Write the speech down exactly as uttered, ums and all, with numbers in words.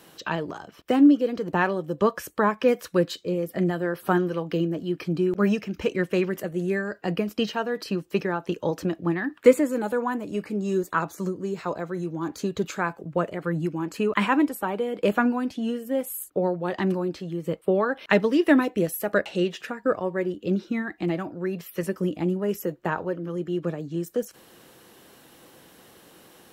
which I love. Then we get into the Battle of the Books brackets, which is another fun little game that you can do where you can pit your favorites of the year against each other to figure out the ultimate winner. This is another one that you can use absolutely however you want to, to track whatever you want to. I haven't decided if I'm going to use this or what I'm going to use it for. I believe there might be a separate page tracker already in here, and I don't read physically anyway, so that wouldn't really be what I use this for.